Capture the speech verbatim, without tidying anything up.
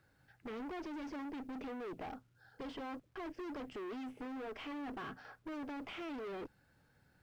难怪这些兄弟不听你的，就说快做个主意思，我开了吧，弄到太远。